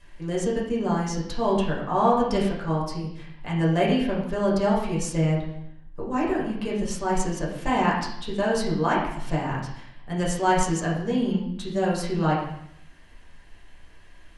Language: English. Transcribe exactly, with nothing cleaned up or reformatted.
Elizabeth Eliza told her all the difficulty, and the lady from Philadelphia said, "But why don't you give the slices of fat to those who like the fat, and the slices of lean to those who like